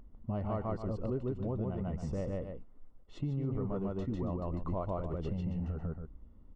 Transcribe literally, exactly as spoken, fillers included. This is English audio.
My heart was uplifted more than I can say. She knew her mother too well to be caught by the change in her.